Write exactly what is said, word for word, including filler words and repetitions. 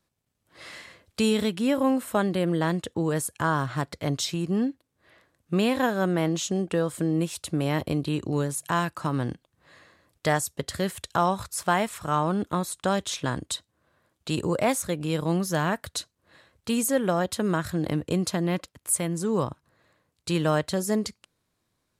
Die Regierung von dem Land U S A hat entschieden, mehrere Menschen dürfen nicht mehr in die U S A kommen. Das betrifft auch zwei Frauen aus Deutschland. Die U S-Regierung sagt, diese Leute machen im Internet Zensur. Die Leute sind